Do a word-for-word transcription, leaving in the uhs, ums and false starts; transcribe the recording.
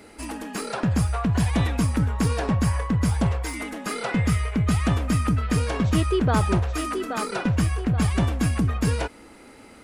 खेती बाबू खेती बाबू खेती बाबू